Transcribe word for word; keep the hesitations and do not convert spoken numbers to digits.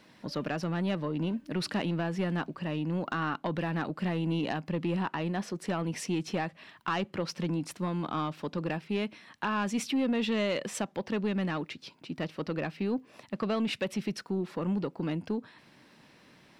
Zobrazovania vojny, ruská invázia na Ukrajinu a obrana Ukrajiny prebieha aj na sociálnych sieťach, aj prostredníctvom fotografie a zisťujeme, že sa potrebujeme naučiť čítať fotografiu ako veľmi špecifickú formu dokumentu.